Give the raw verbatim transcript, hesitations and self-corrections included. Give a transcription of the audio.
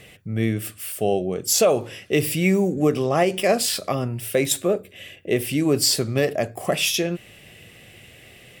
move forward. So if you would like us on Facebook, if you would submit a question,